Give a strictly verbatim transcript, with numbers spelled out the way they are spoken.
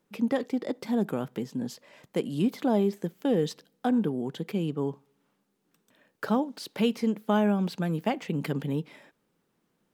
conducted a telegraph business that utilised the first underwater cable. Colt's Patent Firearms Manufacturing Company